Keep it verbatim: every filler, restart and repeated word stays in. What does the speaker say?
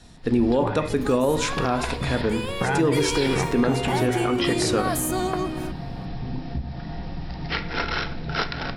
Then he walked up the gulch past the cabin, still whistling his demonstrative unconcern.